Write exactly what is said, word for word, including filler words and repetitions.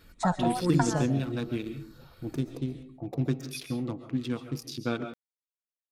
Chapter Les films forty-seven. d'Amir Laberi ont été en compétition dans plusieurs festivals